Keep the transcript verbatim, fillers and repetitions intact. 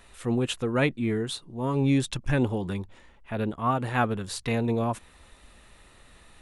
from which the right ears, long used to pen holding, had an odd habit of standing off.